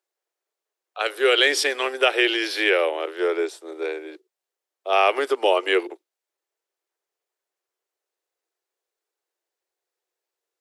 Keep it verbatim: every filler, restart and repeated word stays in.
A violência em nome da religião. A violência em nome da religião. Ah, muito bom, amigo.